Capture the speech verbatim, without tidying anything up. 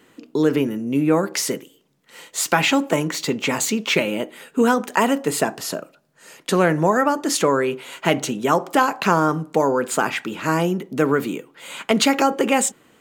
living in New York City. Special thanks to Jesse Chayet, who helped edit this episode. To learn more about the story, head to yelp.com forward slash behind the review and check out the guest